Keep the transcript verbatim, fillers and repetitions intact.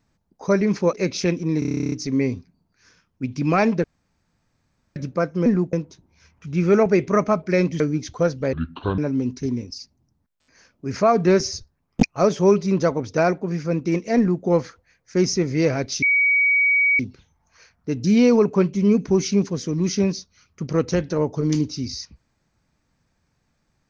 calling for action in Letsimeng. We demand the department look to develop a proper plan to the weeks caused by canal maintenance. Without this, households in Jacobsdal, Koffiefontein, and Lukhof face severe hardship. The D A will continue pushing for solutions to protect our communities.